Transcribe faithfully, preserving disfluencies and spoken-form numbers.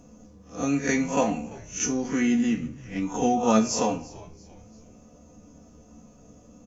Ng Teng Fong, Chu Hui Lim, and Koh Guan Song.